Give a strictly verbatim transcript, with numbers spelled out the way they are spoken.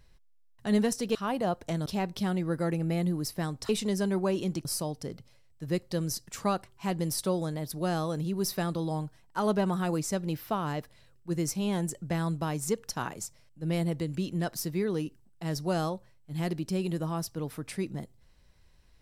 An investigation tied up in Cobb County regarding a man who was found is underway into assaulted. The victim's truck had been stolen as well, and he was found along Alabama Highway seventy-five with his hands bound by zip ties. The man had been beaten up severely as well and had to be taken to the hospital for treatment.